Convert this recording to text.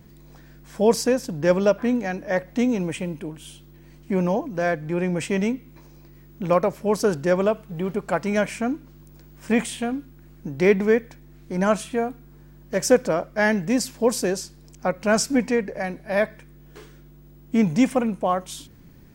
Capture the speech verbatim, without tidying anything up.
Forces developing and acting in machine tools. You know that during machining, lot of forces develop due to cutting action, friction, dead weight, inertia, et cetera, and these forces are transmitted and act in different parts